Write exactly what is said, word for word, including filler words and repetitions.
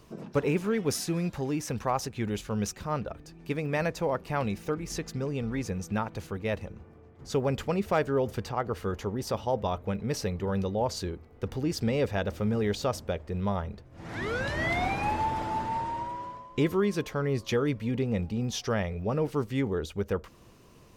But Avery was suing police and prosecutors for misconduct, giving Manitowoc County thirty-six million reasons not to forget him. So when twenty-five-year-old photographer Teresa Halbach went missing during the lawsuit, the police may have had a familiar suspect in mind. Avery's attorneys Jerry Buting and Dean Strang won over viewers with their